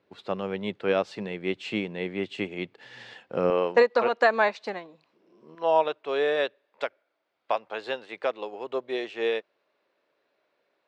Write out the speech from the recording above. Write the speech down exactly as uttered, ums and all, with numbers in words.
ustanovení, to je asi největší, největší hit. Tedy tohle téma ještě není. No ale to je, tak pan prezident říká dlouhodobě, že